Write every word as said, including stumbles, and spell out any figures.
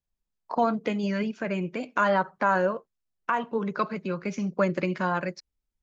contenido diferente adaptado al público objetivo que se encuentre en cada red.